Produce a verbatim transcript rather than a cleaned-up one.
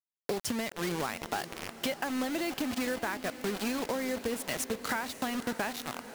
Ultimate Rewind button. Get unlimited computer backup for you or your business with CrashPlan Professional.